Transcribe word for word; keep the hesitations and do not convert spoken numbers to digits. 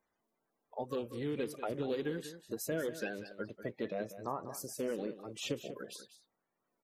Although viewed as idolaters, the Saracens are depicted as not necessarily unchivalrous.